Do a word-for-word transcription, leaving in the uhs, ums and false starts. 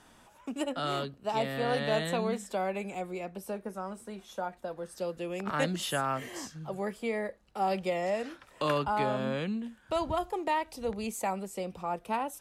I feel like that's how we're starting every episode, because honestly, shocked that we're still doing this. I'm shocked. We're here again. Again. Um, but welcome back to the We Sound the Same podcast.